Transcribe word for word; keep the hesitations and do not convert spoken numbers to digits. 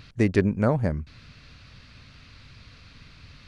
They didn't know him.